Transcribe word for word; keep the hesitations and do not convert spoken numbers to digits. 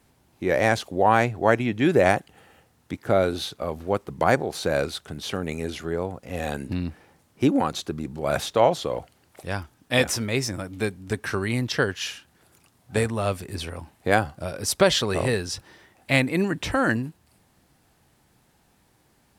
You ask why? Why do you do that? Because of what the Bible says concerning Israel, and mm. he wants to be blessed also. Yeah, and yeah. It's amazing. Like the the Korean church, they love Israel. Yeah, uh, especially oh. his, and in return,